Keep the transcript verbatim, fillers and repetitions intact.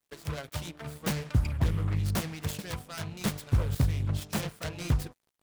It's where I keep you, friend. Memories give me the strength I need to proceed. Strength I need to